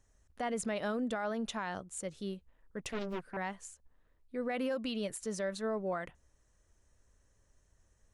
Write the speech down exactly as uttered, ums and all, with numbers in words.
"That is my own darling child," said he, returning her caress. "Your ready obedience deserves a reward."